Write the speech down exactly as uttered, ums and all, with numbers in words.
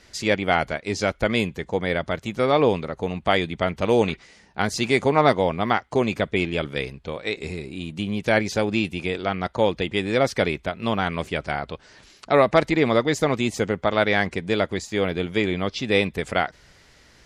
sia arrivata esattamente come era partita da Londra, con un paio di pantaloni anziché con una gonna, ma con i capelli al vento, e, e i dignitari sauditi che l'hanno accolta ai piedi della scaletta non hanno fiatato. Allora partiremo da questa notizia per parlare anche della questione del velo in Occidente fra